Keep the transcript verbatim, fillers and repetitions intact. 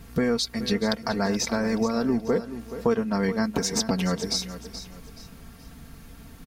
Los primeros en llegar a la isla de Guadalupe fueron navegantes españoles.